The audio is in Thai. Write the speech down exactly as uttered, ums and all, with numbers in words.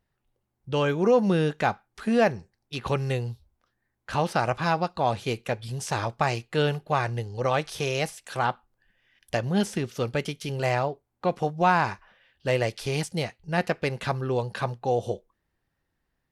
โดยร่วมมือกับเพื่อนอีกคนหนึ่งเขาสารภาพว่าก่อเหตุกับหญิงสาวไปเกินกว่าหนึ่งร้อยเคสครับแต่เมื่อสืบสวนไปจริงๆแล้วก็พบว่าหลายๆเคสเนี่ยน่าจะเป็นคำลวงคำโกหก